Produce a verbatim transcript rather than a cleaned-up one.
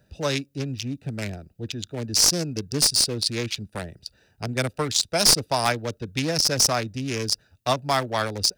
play ng command, which is going to send the disassociation frames. I'm going to first specify what the B S S I D is of my wireless